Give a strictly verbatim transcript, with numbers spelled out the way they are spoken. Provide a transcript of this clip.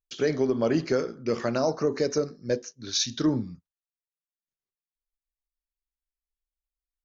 sprenkelde Marieke de garnaalkroketten met de citroen.